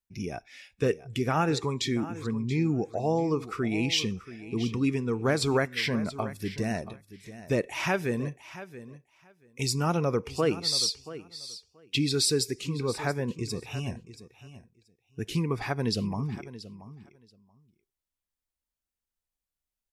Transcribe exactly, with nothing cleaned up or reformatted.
idea that God is going to renew all of creation, that we believe in the resurrection of the dead, that heaven is not another place. Jesus says the kingdom of heaven is at hand. The kingdom of heaven is among you.